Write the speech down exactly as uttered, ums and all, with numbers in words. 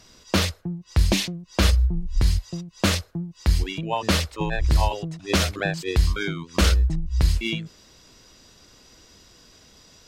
We want to exalt the aggressive movement. Eve.